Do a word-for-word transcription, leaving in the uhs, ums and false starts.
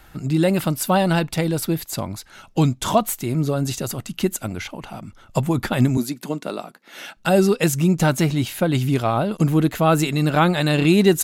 Die Länge von zweieinhalb Taylor Swift-Songs. Und trotzdem sollen sich das auch die Kids angeschaut haben, obwohl keine Musik drunter lag. Also es ging tatsächlich völlig viral und wurde quasi in den Rang einer Rede